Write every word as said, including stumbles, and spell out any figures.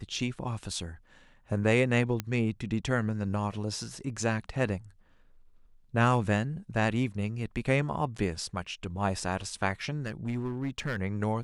the chief officer, and they enabled me to determine the Nautilus's exact heading. Now then, that evening, it became obvious, much to my satisfaction, that we were returning north